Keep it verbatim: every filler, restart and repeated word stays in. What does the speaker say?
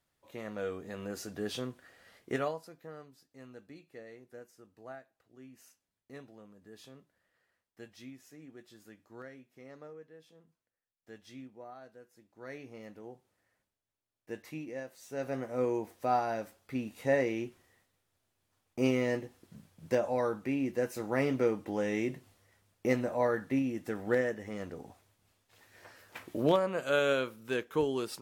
camo in this edition. It also comes in the B K, that's the Black Police Emblem edition, the G C, which is the gray camo edition, the G Y, that's a gray handle, the T F seven oh five P K, and the R B, that's a rainbow blade, and the R D, the red handle. One of the coolest